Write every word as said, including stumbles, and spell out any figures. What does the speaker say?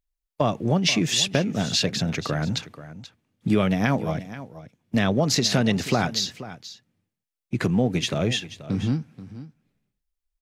But once but you've once spent you've that spent six hundred grand, grand, you own it outright. Own it outright. Now, once it's now, turned once into, it's flats, turned into flats, you can mortgage those. Mortgage those. Mm-hmm. Mm-hmm.